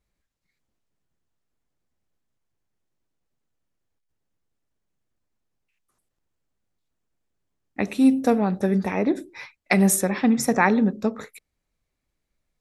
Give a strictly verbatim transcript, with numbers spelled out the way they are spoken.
اكيد طبعا. طب انت عارف، انا الصراحه نفسي اتعلم الطبخ